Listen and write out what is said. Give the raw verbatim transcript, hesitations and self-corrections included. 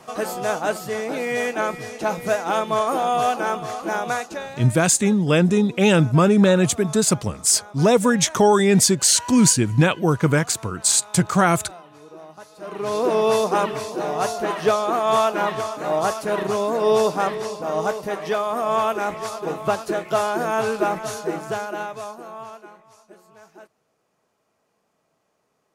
Investing, lending, and money management disciplines. Leverage Corient's exclusive network of experts to craft